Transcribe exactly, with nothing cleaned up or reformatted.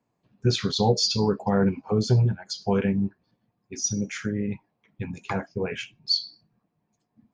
This result still required imposing and exploiting asymmetry in the calculations.